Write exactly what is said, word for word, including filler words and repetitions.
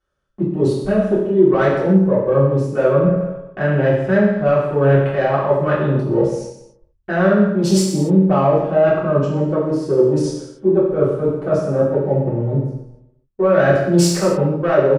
It was perfectly right on proper, Miss Leaven, and I thanked her for her care of my interests. And Missus Team bowed her acknowledgement of the service with a perfect castanet accompaniment, whereat Miss Cotton bridled